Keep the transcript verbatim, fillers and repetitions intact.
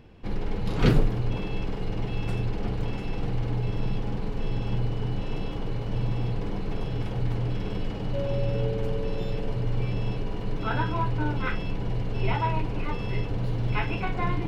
この放送は平林発